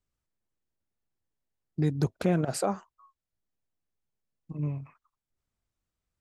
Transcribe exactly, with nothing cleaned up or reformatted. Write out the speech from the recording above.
للدكانة صح؟ مم.